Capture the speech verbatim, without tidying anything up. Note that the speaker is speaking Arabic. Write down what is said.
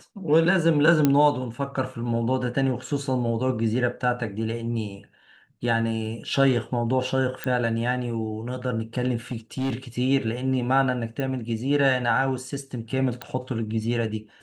ولازم لازم نقعد ونفكر في الموضوع ده تاني، وخصوصا موضوع الجزيرة بتاعتك دي، لاني يعني شيق، موضوع شيق فعلا يعني، ونقدر نتكلم فيه كتير كتير، لاني معنى انك تعمل جزيرة انا عاوز سيستم كامل تحطه للجزيرة دي.